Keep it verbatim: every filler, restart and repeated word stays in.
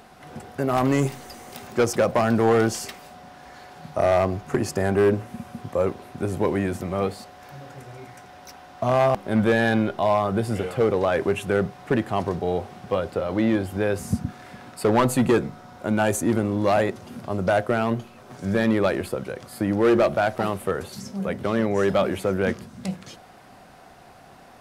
An Omni, just got barn doors, um, pretty standard, but this is what we use the most. Uh, and then uh, this is a Toda Light, which they're pretty comparable, but uh, we use this. So once you get a nice even light on the background, then you light your subject. So you worry about background first. Like, don't even worry about your subject.